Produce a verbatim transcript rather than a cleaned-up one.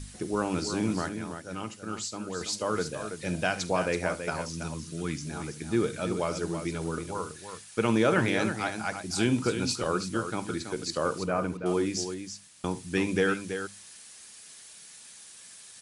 we're on a Zoom right now. An entrepreneur somewhere started that, and that's why they have thousands of employees now that could do it. Otherwise, there would be nowhere to work. But on the other hand, I, I, Zoom couldn't have started. Your companies couldn't start without employees, you know, being there.